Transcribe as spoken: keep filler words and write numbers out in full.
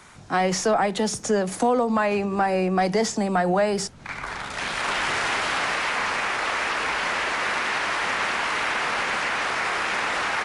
I, so I just uh, follow my, my, my destiny, my ways.